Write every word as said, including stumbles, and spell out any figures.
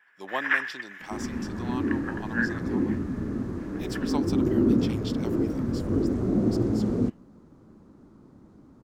The one mentioned in passing to Delano on Osanakoma, its results had apparently changed everything as far as the war was concerned.